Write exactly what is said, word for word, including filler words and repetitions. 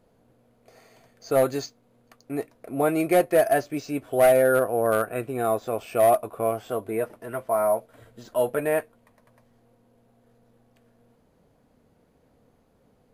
So just when you get the S B C player or anything else, it'll show it. Of course, it'll be in a file. Just open it.